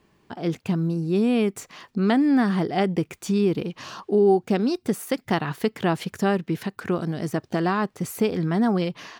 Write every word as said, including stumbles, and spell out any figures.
الكميات منا هالقد كتيرة. وكمية السكر على فكرة في كتار بيفكروا أنه إذا ابتلعت السائل المنوي